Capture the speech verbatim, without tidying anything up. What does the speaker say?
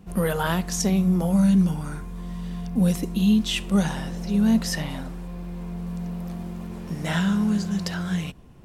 relaxing more and more with each breath you exhale. Now is the time